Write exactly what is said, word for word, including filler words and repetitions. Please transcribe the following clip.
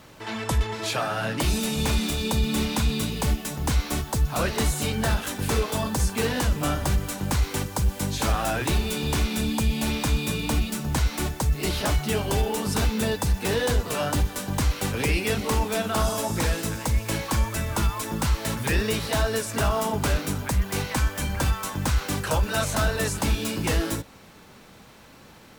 Charlie, heute ist die Nacht für uns gemacht. Charlie, ich hab dir Rosen mitgebracht. Regenbogenaugen, will ich alles glauben. Komm, lass alles liegen.